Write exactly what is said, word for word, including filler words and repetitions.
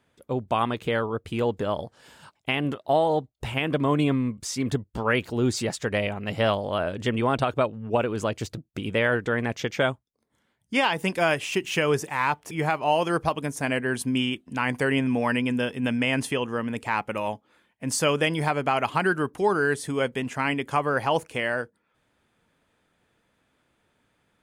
Obamacare repeal bill. And all pandemonium seemed to break loose yesterday on the Hill. Uh, Jim, do you want to talk about what it was like just to be there during that shit show? Yeah, I think uh, shit show is apt. You have all the Republican senators meet nine thirty in the morning in the in the Mansfield room in the Capitol. And so then you have about one hundred reporters who have been trying to cover health care.